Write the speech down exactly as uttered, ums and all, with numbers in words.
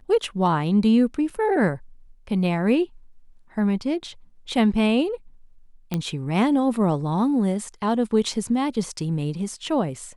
Which wine do you prefer? Canary? Hermitage? Champagne? And she ran over a long list out of which His Majesty made his choice.